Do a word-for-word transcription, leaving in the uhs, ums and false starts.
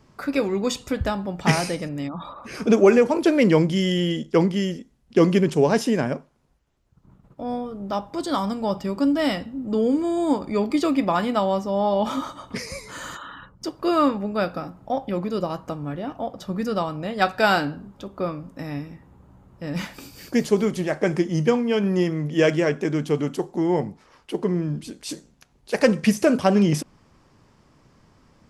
크게 울고 싶을 때 한번 봐야 되겠네요. 근데 원래 황정민 연기 연기 연기는 좋아하시나요? 어, 나쁘진 않은 것 같아요. 근데 너무 여기저기 많이 나와서 조금 뭔가 약간, 어, 여기도 나왔단 말이야? 어, 저기도 나왔네? 약간 조금, 예, 예. 그 저도 좀 약간 그 이병련님 이야기할 때도 저도 조금 조금 시- 시- 약간 비슷한 반응이 있어요.